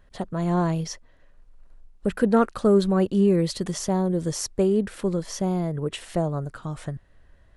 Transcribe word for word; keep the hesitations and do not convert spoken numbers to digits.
shut my eyes, but could not close my ears to the sound of the spade full of sand which fell on the coffin.